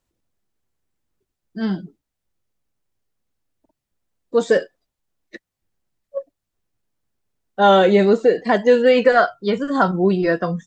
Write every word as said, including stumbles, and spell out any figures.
嗯，不是，呃，也不是，它就是一个也是很无语的东西。